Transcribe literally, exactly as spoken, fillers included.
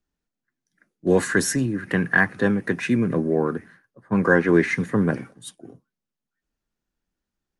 Wolf received an Academic Achievement Award upon graduation from medical school.